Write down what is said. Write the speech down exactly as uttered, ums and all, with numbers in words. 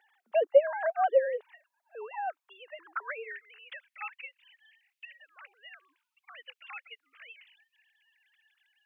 but there are others who have even greater need of pockets, and among them are the pocket mice.